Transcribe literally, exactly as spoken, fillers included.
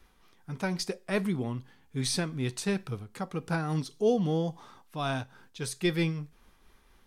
And thanks to everyone who sent me a tip of a couple of pounds or more via Just Giving.